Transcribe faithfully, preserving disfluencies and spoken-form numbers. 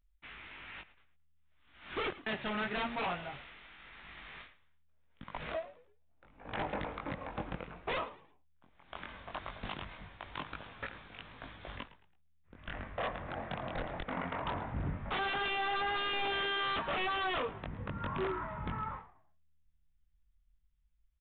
Adesso una gran molla.